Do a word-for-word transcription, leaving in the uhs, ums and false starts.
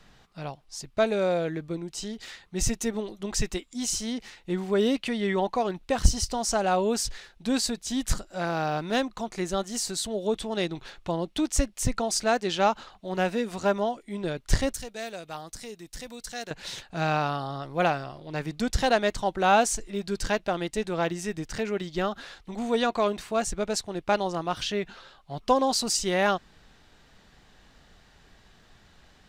Alors, c'est pas le, le bon outil, mais c'était bon. Donc c'était ici, et vous voyez qu'il y a eu encore une persistance à la hausse de ce titre, euh, même quand les indices se sont retournés. Donc pendant toute cette séquence-là, déjà, on avait vraiment une très très belle, bah, un très, des très beaux trades. Euh, voilà, on avait deux trades à mettre en place, et les deux trades permettaient de réaliser des très jolis gains. Donc vous voyez encore une fois, c'est pas parce qu'on n'est pas dans un marché en tendance haussière